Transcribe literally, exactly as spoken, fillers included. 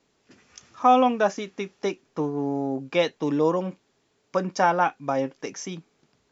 How long does it take to get to Lorong Penchalak by taxi?